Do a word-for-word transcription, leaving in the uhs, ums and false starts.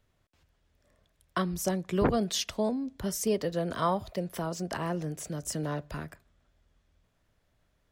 Am Sankt Lorenz-Strom passiert er dann auch den Thousand Islands Nationalpark.